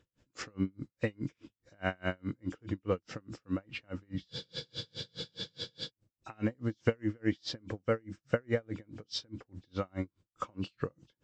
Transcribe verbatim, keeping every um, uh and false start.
from ink, um, including blood from, from H I V. And it was very, very simple, very, very elegant but simple design construct.